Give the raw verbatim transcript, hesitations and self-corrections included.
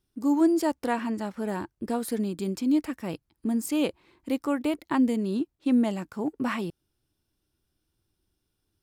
गुबुन जात्रा हानजाफोरा गावसोरनि दिन्थिनि थाखाय मोनसे रेकर्डेड आन्दोनि हिम्मेलाखौ बाहायो।